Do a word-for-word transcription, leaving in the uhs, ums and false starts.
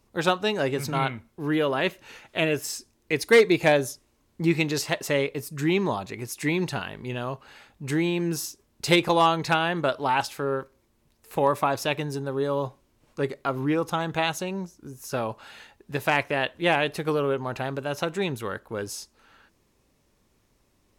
or something. Like it's mm-hmm. not real life. And it's it's great because you can just ha- say it's dream logic. It's dream time, you know. Dreams take a long time but last for four or five seconds in the real, like a real time passing. So the fact that, yeah, it took a little bit more time, but that's how dreams work was